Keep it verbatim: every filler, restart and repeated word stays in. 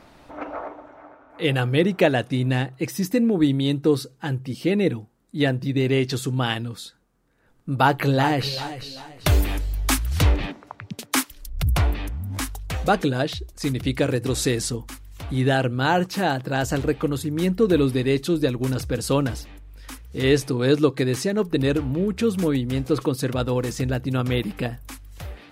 En América Latina existen movimientos antigénero y antiderechos humanos. Backlash. Backlash significa retroceso y dar marcha atrás al reconocimiento de los derechos de algunas personas. Esto es lo que desean obtener muchos movimientos conservadores en Latinoamérica.